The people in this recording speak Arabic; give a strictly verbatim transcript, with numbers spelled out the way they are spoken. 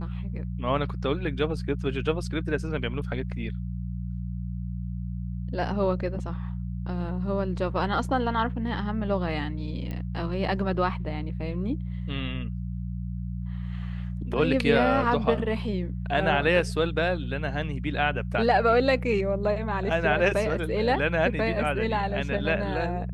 صح كده. ما هو انا كنت اقول لك جافا سكريبت، بس الجافا سكريبت ده اساسا بيعملوه في حاجات كتير. لا هو كده صح. آه هو الجافا انا اصلا اللي انا اعرف ان هي اهم لغة يعني، او هي اجمد واحدة يعني، فاهمني. امم بقول لك طيب يا يا عبد ضحى، الرحيم، انا اه عليا السؤال بقى اللي انا هنهي بيه القعده لا بتاعتي بقول دي. لك ايه والله، معلش انا بقى عليا كفاية السؤال اللي اسئلة، انا هنهي بيه كفاية القعده اسئلة دي، انا علشان لا لا انا